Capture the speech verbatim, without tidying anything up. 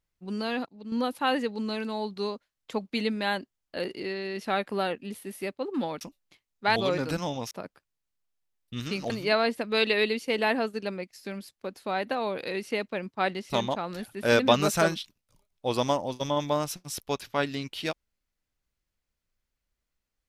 Bunlar, bunlar sadece bunların olduğu çok bilinmeyen e, e, şarkılar listesi yapalım mı orada? Ben Olur, neden koydum. olmasın? Tak. Hı hı, Çünkü hani olur. yavaştan böyle öyle bir şeyler hazırlamak istiyorum Spotify'da. O e, şey yaparım, paylaşırım Tamam. çalma listesini, Ee, bir bana sen bakalım. o zaman o zaman bana sen Spotify linki